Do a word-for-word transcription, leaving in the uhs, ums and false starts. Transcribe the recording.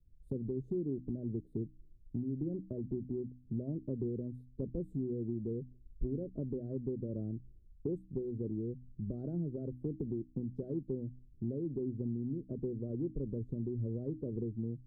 ਸਵਦੇਸ਼ੀ ਰੂਪ ਨਾਲ ਵਿਕਸਿਤ medium altitude long endurance Tapas U A ਵੀ ਦੇ ਪੂਰਵ ਅਧਿਆਇ ਦੇ ਦੌਰਾਨ ਉਸ ਦੇ ਜ਼ਰੀਏ ਬਾਰਾਂ ਹਜ਼ਾਰ ਫੁੱਟ ਦੀ ਉਚਾਈ ਤੋਂ ਲਈ ਗਈ ਜ਼ਮੀਨੀ ਅਤੇ ਵਾਯੂ ਪ੍ਰਦਰਸ਼ਨ ਦੀ ਹਵਾਈ ਕਵਰੇਜ ਨੂੰ